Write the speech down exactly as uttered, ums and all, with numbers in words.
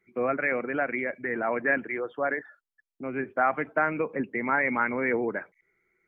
todo alrededor de la, ría, de la hoya del río Suárez, nos está afectando el tema de mano de obra.